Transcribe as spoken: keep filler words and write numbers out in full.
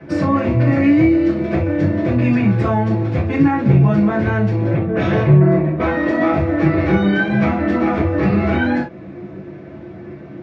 Soy que give me tongue in a the one banana.